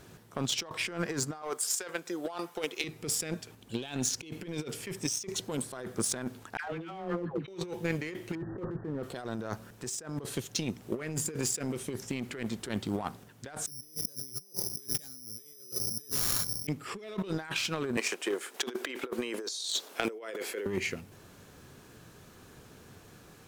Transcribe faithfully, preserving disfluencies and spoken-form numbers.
Construction is now at seventy-one point eight percent. Landscaping is at fifty-six point five percent. And our proposed opening date, please put it in your calendar, December fifteenth, Wednesday, December fifteenth, twenty twenty-one. That's the date that we hope we can unveil this incredible national initiative to the people of Nevis and the wider Federation.